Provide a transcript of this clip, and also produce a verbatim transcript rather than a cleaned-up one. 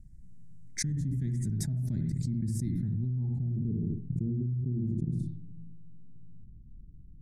Tracy faced a tough fight to keep his seat from Liberal candidate Jurgen Politis.